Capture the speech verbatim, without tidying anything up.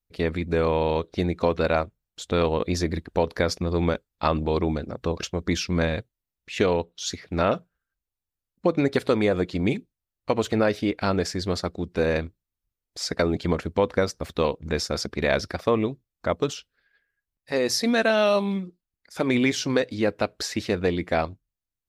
και βίντεο γενικότερα στο Easy Greek Podcast, να δούμε αν μπορούμε να το χρησιμοποιήσουμε πιο συχνά. Οπότε είναι και αυτό μια δοκιμή. Όπως και να έχει, αν εσείς μας ακούτε σε κανονική μορφή podcast, αυτό δεν σας επηρεάζει καθόλου κάπως. Ε, σήμερα θα μιλήσουμε για τα ψυχεδελικά.